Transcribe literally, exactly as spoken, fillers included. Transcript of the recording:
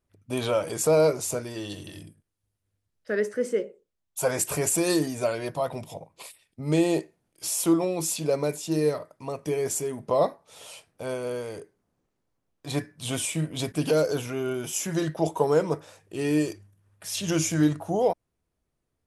Déjà. Et ça, ça les, Ça allait stresser. ça les stressait et ils n'arrivaient pas à comprendre. Mais selon si la matière m'intéressait ou pas, euh, j'ai- je suis, j'étais, ga- je suivais le cours quand même. Et si je suivais le cours,